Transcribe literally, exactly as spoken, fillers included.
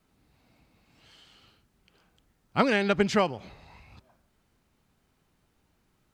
I'm going to end up in trouble.